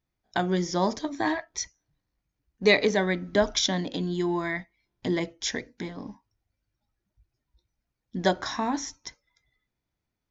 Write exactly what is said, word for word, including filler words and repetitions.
a result of that, there is a reduction in your electric bill. The cost